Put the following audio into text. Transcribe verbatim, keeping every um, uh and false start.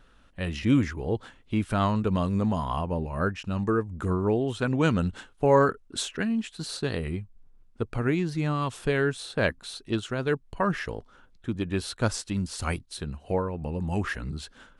As usual, he found among the mob a large number of girls and women, for, strange to say, the Parisien fair sex is rather partial to the disgusting sights and horrible emotions